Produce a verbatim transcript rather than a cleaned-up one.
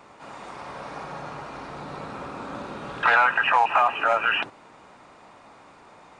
Radar control, fast risers.